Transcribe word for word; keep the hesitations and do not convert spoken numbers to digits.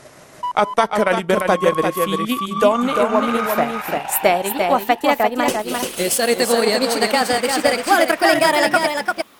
Attacca la libertà di avere figli, donne e uomini infetti, sterili o affetti da gravi malattie. E sarete voi, amici da casa, a decidere quale tra quelle in gara è la coppia